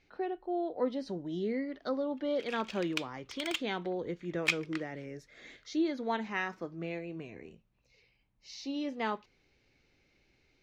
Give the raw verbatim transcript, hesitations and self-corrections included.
critical or just weird a little bit, and I'll tell you why. Tina Campbell, if you don't know who that is, she is one half of Mary Mary. She is now